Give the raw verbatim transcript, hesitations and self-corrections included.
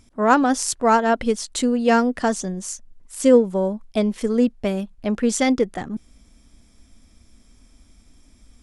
Ramas brought up his two young cousins, Silvio and Felipe, and presented them.